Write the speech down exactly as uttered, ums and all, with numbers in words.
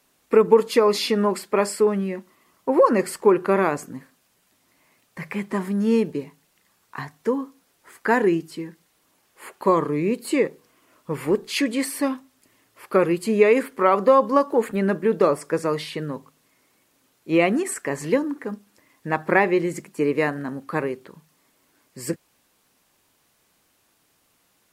— пробурчал щенок спросонья. «Вон их сколько разных». «Так это в небе, а то в корыте». «В корыте? Вот чудеса! В корыте я и вправду облаков не наблюдал», — сказал щенок. И они с козленком направились к деревянному корыту.